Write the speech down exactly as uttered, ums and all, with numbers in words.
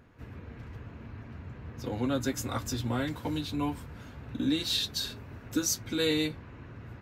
So, hundertsechsundachtzig Meilen komme ich noch. Licht, Display,